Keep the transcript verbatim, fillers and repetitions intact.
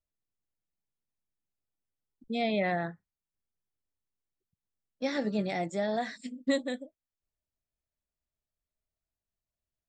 Iya ya. Ya begini aja lah.